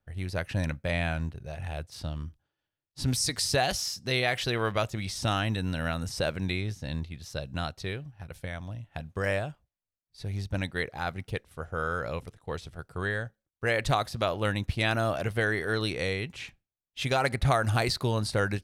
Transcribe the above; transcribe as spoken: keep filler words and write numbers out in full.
or he was actually in a band that had some some success. They actually were about to be signed in around the seventies, and he decided not to. Had a family, had Brea. So he's been a great advocate for her over the course of her career. Brea talks about learning piano at a very early age. She got a guitar in high school and started